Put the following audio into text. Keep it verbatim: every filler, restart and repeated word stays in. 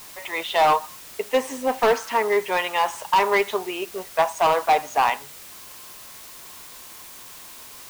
Directory Show. If this is the first time you're joining us, I'm Rachel League with Bestseller by Design.